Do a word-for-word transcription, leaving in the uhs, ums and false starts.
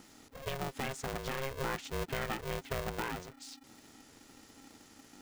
People facing the giant Martian peered at me through the visors.